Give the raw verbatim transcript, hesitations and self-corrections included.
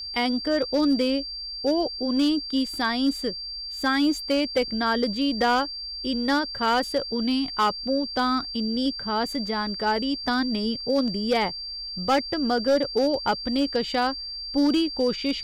anchor होंदे ओह् उ'नें की साइंस साइंस ते टेक्नोलाजी दा इन्ना खास उ'नें आपूं तां इन्नी खास जानकारी तां नेईं होंदी ऐ बट मगर ओह् अपने कशा पूरी कोशिश